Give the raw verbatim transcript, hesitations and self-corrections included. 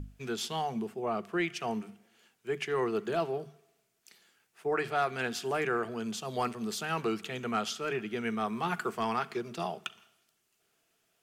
this song before I preach on victory over the devil. forty-five minutes later, when someone from the sound booth came to my study to give me my microphone, I couldn't talk.